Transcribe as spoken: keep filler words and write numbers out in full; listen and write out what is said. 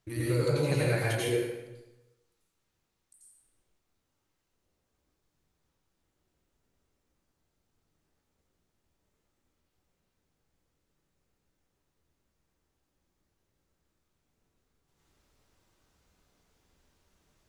一个冬天的感觉。